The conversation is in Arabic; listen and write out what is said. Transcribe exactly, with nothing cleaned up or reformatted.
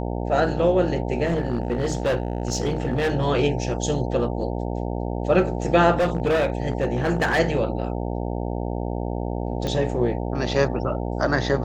فاللي هو الاتجاه ال- بنسبة تسعين في المية إن هو إيه مش هيخصموا ثلاث نقط. فأنا كنت بقى باخد رأيك في الحتة دي، هل ده عادي ولا أنت شايفه إيه؟ انا شايف بص- انا شايف